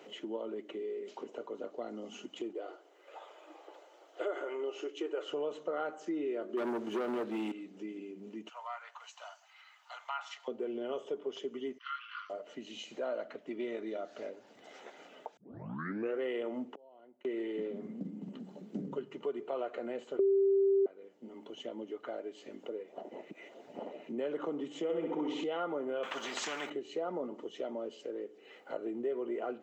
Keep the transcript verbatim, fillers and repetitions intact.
ci vuole che questa cosa qua non succeda non succeda solo a sprazzi, abbiamo bisogno di, di, di trovare questa al massimo delle nostre possibilità la fisicità e la cattiveria per avere un po' anche quel tipo di pallacanestro. Non possiamo giocare sempre nelle condizioni in cui siamo e nella posizione che siamo, non possiamo essere arrendevoli al